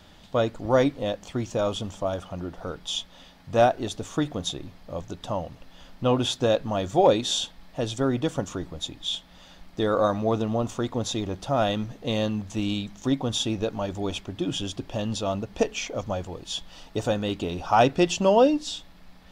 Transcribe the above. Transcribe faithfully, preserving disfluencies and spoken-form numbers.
spike right at three thousand five hundred hertz. That is the frequency of the tone. Notice that my voice has very different frequencies. There are more than one frequency at a time, and the frequency that my voice produces depends on the pitch of my voice. If I make a high-pitched noise,